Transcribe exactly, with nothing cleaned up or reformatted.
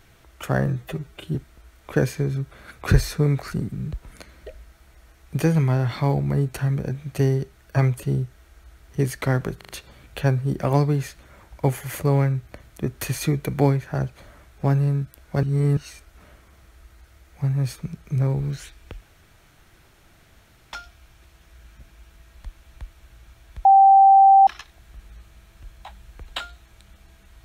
trying to keep classroom, classroom clean. It doesn't matter how many times a day empty his garbage can, he always overflowing the tissue the boys has one in one in one his nose.